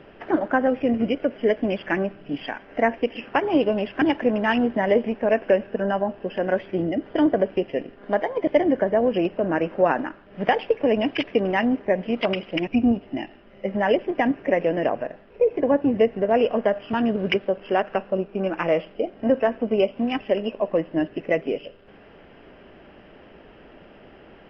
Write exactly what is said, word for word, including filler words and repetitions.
Tam ukazał się dwudziestotrzyletni mieszkaniec Pisza. W trakcie przeszukania jego mieszkania kryminalni znaleźli torebkę z tynonową z tuszem roślinnym, którą zabezpieczyli. Badanie testerem wykazało, że jest to marihuana. W dalszej kolejności kryminalni sprawdzili pomieszczenia piwniczne. Znaleźli tam skradziony rower. W tej sytuacji zdecydowali o zatrzymaniu dwudziestotrzylatka w policyjnym areszcie do czasu wyjaśnienia wszelkich okoliczności kradzieży.